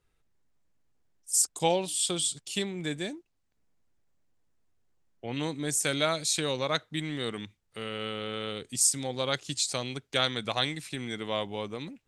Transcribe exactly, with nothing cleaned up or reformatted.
Scholes kim dedin? Onu mesela şey olarak bilmiyorum. Ee, isim olarak hiç tanıdık gelmedi. Hangi filmleri var bu adamın?